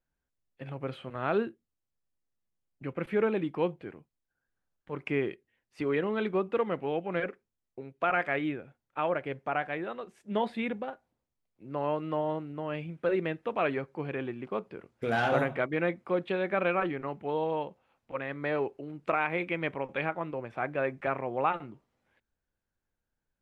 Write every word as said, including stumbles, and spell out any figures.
En lo personal, yo prefiero el helicóptero, porque si voy en un helicóptero me puedo poner un paracaídas. Ahora, que el paracaídas no, no sirva, no, no, no es impedimento para yo escoger el helicóptero. Pero en Claro, cambio en el coche de carrera yo no puedo ponerme un traje que me proteja cuando me salga del carro volando.